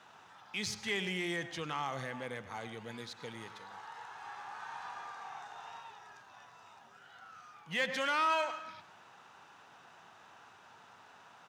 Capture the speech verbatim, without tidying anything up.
इसके लिए ये चुनाव है मेरे भाइयों बहन, इसके लिए चुनाव। ये चुनाव